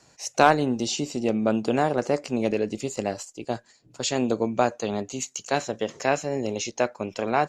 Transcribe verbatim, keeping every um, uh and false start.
Stalin decise di abbandonare la tecnica della difesa elastica, facendo combattere i nazisti casa per casa nelle città controllate